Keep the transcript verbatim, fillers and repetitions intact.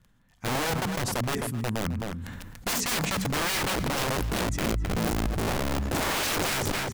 and all the rest of it from the room. This helps you to be able to